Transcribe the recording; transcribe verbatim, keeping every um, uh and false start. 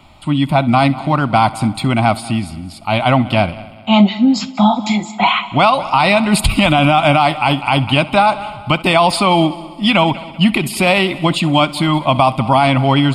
where you've had nine quarterbacks in two and a half seasons. I, I don't get it. And whose fault is that? Well, I understand, and I, and I, I, I get that, but they also, you know, you could say what you want to about the Brian Hoyers